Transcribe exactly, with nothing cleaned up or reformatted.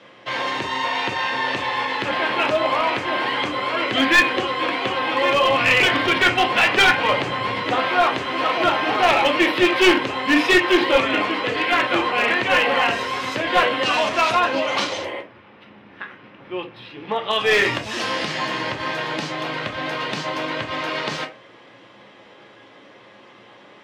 L'autre, tu m'as ravé.